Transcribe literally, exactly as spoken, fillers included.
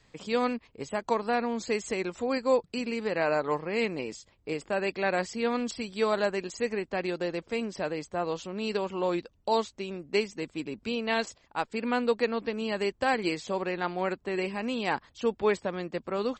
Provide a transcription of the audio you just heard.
región es acordar un cese el fuego y liberar a los rehenes. Esta declaración siguió a la del secretario de Defensa de Estados Unidos, Lloyd Austin, desde Filipinas, afirmando que no tenía detalles sobre la muerte de Haniyeh, supuestamente producto